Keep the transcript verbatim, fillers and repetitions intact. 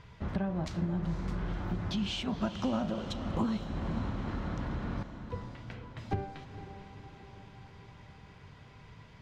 Трава-то надо идти еще подкладывать. Ой.